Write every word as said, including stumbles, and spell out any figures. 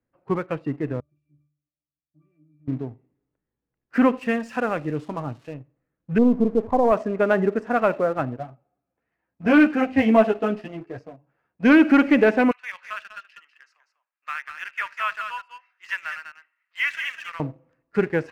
고백할 수 있게 되었습니다. 우리도 그렇게 살아가기를 소망할 때 늘 그렇게 살아왔으니까 난 이렇게 살아갈 거야가 아니라 늘 그렇게 임하셨던 주님께서 늘 그렇게 내 삶을 통해 역사하셨던 주님께서 나에게 이렇게 역사하셔도 이제 나는 예수님처럼 그렇게